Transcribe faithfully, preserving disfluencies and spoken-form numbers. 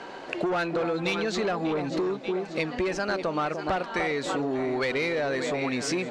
Cuando los niños y la juventud empiezan a tomar parte de su vereda, de su municipio,